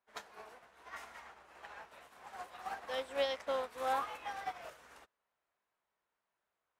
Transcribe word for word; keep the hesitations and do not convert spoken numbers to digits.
Those are really cool as well.